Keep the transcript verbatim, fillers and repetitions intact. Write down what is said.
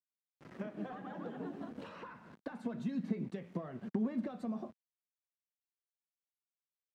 That's what you think, Dick Byrne, but we've got some...